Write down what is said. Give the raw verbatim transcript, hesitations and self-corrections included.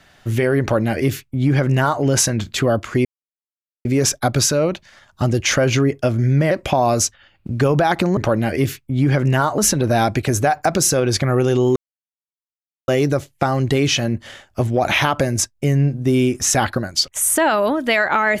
Very important. Now, if you have not listened to our previous episode on the treasury of merit, pause, go back and listen. Now, if you have not listened to that, because that episode is going to really lay the foundation of what happens in the sacraments. So there are